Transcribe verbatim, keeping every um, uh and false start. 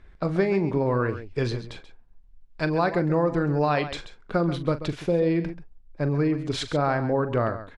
A vainglory is it, and like a northern light comes but to fade and leave the sky more dark.